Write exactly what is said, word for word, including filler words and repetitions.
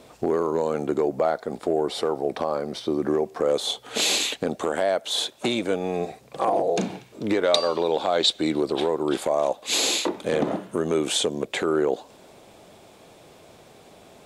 We're going to go back and forth several times to the drill press, and perhaps even I'll get out our little high speed with a rotary file and remove some material.